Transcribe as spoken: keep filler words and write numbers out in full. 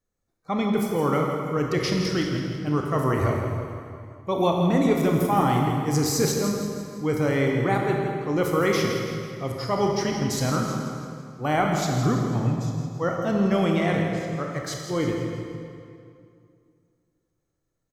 coming to Florida for addiction treatment and recovery help. But what many of them find is a system with a rapid proliferation of troubled treatment centers, labs, and group homes where unknowing addicts are exploited.